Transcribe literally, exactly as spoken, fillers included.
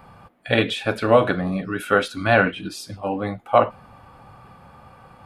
Age heterogamy refers to marriages involving partners.